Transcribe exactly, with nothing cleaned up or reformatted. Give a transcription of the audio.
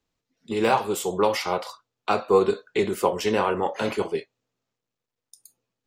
Les larves sont blanchâtres, apodes et de forme généralement incurvée.